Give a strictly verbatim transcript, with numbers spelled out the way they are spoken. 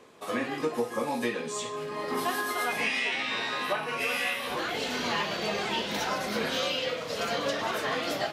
Sicuramente toccano benissimo.